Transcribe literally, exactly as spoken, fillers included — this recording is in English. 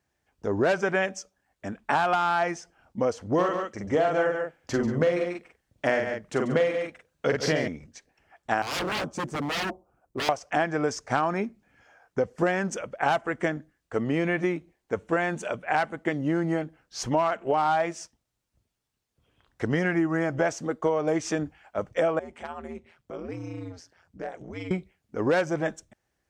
The residents and allies must work together to make and to make a change. And I want you to know, Los Angeles County, the Friends of African Community, the Friends of African Union, Smart Wise, Community Reinvestment Coalition of L A County believes that we, the residents